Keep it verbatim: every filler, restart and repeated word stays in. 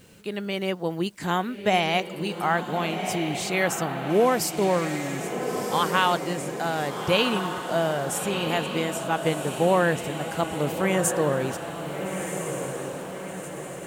In a minute, when we come back, we are going to share some war stories on how this uh, dating uh, scene has been since I've been divorced, and a couple of friend stories.